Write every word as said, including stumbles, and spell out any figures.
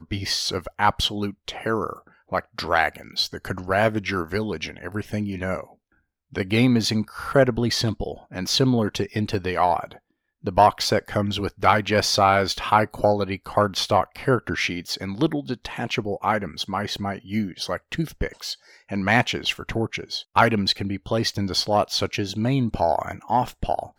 beasts of absolute terror, like dragons that could ravage your village and everything you know. The game is incredibly simple and similar to Into the Odd. The box set comes with digest-sized, high-quality cardstock character sheets and little detachable items mice might use, like toothpicks and matches for torches. Items can be placed into slots such as main paw and off paw,